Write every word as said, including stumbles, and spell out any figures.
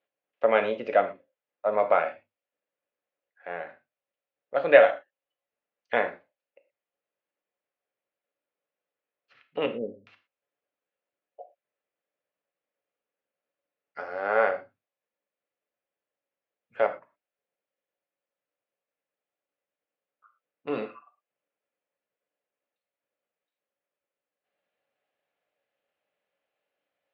ประมาณนี้กิจกรรมตอน ม.ปลาย อา แล้วคุณ Dad ล่ะ? อา อืม ๆ อา ครับ อืม